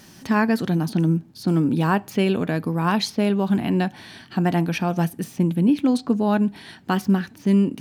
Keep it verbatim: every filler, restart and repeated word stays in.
Tages oder nach so einem, so einem Yard Sale oder Garage Sale Wochenende haben wir dann geschaut, was ist, sind wir nicht losgeworden, was macht Sinn,